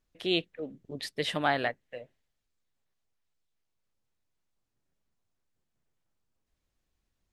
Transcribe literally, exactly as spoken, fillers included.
কি একটু বুঝতে সময় লাগবে।